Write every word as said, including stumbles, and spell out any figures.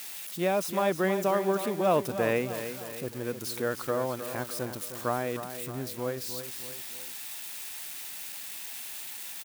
Yes, my brains are working well today, admitted the Scarecrow, an accent of pride in his voice.